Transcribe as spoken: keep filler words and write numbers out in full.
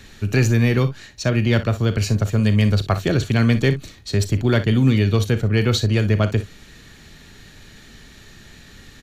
El tres de enero se abriría el plazo de presentación de enmiendas parciales. Finalmente, se estipula que el uno y el dos de febrero sería el debate